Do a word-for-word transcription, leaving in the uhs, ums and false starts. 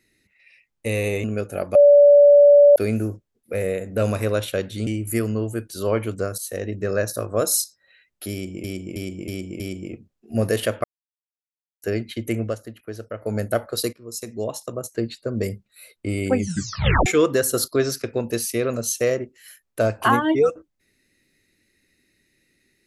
É, no meu trabalho, tô indo é, dar uma relaxadinha e ver o novo episódio da série The Last of Us, que, e, e, e, modéstia à parte, e tenho bastante coisa para comentar, porque eu sei que você gosta bastante também. E Pois. Achou dessas coisas que aconteceram na série? Tá que nem Ai, eu.